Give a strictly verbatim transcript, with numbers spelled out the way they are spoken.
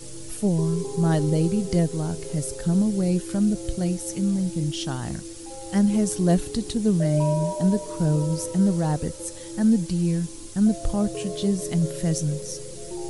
For my Lady Dedlock has come away from the place in Lincolnshire, and has left it to the rain, and the crows, and the rabbits, and the deer, and the partridges and pheasants.